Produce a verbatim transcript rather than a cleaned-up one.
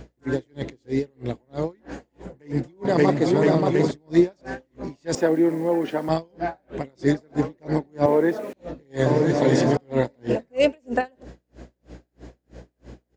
explicaciones que se dieron en la jornada de hoy, veintiuna más que se van a dar los próximos días, y ya se abrió un nuevo llamado para seguir certificando cuidadores eh, de establecimientos de la ganadería.